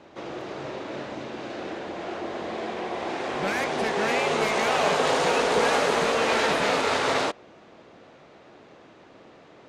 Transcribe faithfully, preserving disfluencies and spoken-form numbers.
Back to green we go.